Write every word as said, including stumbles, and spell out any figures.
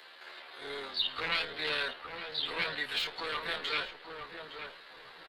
gołębie, gołębi wyszukują, wiem, że